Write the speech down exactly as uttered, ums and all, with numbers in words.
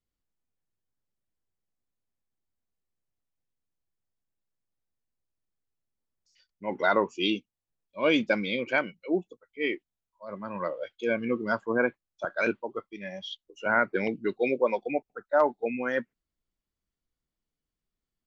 No, claro, sí. No, y también, o sea, me gusta, porque, joder, hermano, la verdad es que a mí lo que me da flojera es sacar el poco de espina de eso. O sea, tengo, yo como, cuando como pescado, como es